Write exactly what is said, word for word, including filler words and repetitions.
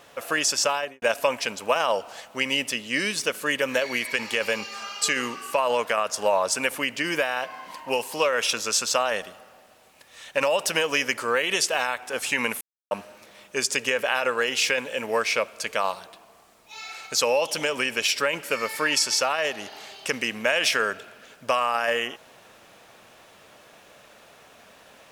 A free society that functions well, we need to use the freedom that we've been given to follow God's laws. And if we do that, we'll flourish as a society. And ultimately, the greatest act of human freedom is to give adoration and worship to God. And so ultimately, the strength of a free society can be measured by